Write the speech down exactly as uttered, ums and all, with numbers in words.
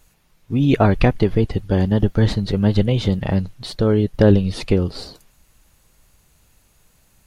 We are captivated by another person's imagination and storytelling skills.